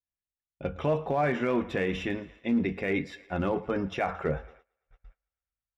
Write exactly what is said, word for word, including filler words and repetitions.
A clockwise rotation indicates an open chakra.